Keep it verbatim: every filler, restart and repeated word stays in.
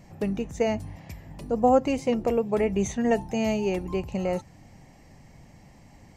Appendix है, तो बहुत ही सिंपल और बड़े डिसेंट लगते हैं। ये भी देखें लेस